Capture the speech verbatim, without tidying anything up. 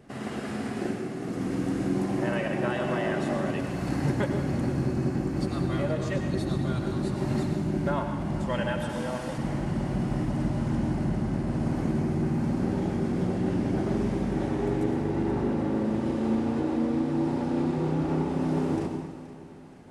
And I got a guy on my ass already. It's not bad. Yeah, that shit? It's not bad. No, it's running absolutely awful.